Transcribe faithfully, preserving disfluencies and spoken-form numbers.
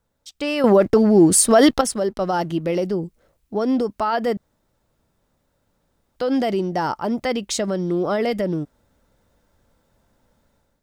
ಅಷ್ಟೇ ವಟುವು ಸ್ವಲ್ಪ ಸ್ವಲ್ಪವಾಗಿ ಬೆಳೆದು ಒಂದು ಪಾದದೊಂದರಿಂದ ಅಂತರಿಕ್ಷವನ್ನು ಅಳೆದನು.